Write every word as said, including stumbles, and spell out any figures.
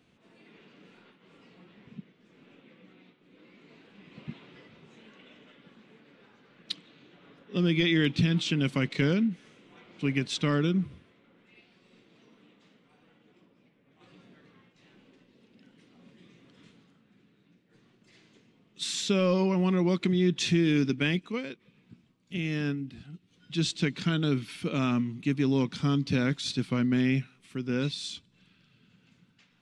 Let me get your attention if I could, as we get started. So I want to welcome you to the banquet, and just to kind of um, give you a little context, if I may, for this.